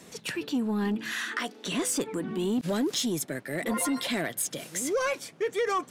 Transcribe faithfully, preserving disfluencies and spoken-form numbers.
The tricky one. I guess it would be one cheeseburger and some carrot sticks. What? If you don't